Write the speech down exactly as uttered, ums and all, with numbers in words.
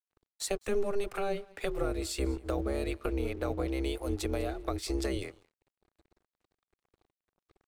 सेप्तेम्बरनिफ्राय फेब्रुआरिसिम दावबायारिफोरनि दावबायनायनि अनजिमाया बांसिन जायो।